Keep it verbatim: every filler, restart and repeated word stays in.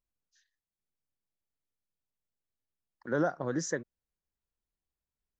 لا لا، هو لسه